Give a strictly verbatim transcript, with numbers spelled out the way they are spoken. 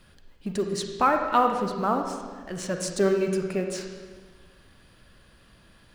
He took his pipe out of his mouth and said sternly to Kit,